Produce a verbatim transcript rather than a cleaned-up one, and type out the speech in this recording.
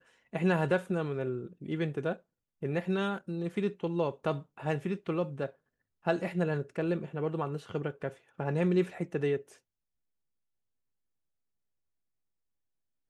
احنا هدفنا من ال- الايفنت ده ان احنا نفيد الطلاب. طب هنفيد الطلاب ده، هل احنا اللي هنتكلم؟ احنا برضو ما عندناش خبرة كافية، فهنعمل ايه في الحتة ديت؟